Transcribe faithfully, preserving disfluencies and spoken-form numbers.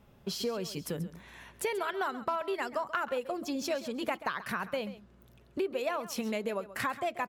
烧的时阵，这暖暖包你若讲阿伯讲真烧的时阵，你甲打骹底，你袂晓穿咧对无？骹底甲